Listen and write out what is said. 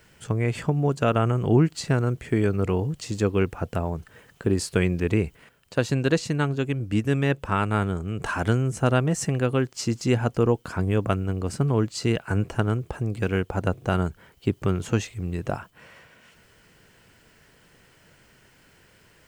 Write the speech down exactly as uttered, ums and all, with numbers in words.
성의 혐오자라는 옳지 않은 표현으로 지적을 받아온 그리스도인들이 자신들의 신앙적인 믿음에 반하는 다른 사람의 생각을 지지하도록 강요받는 것은 옳지 않다는 판결을 받았다는 기쁜 소식입니다.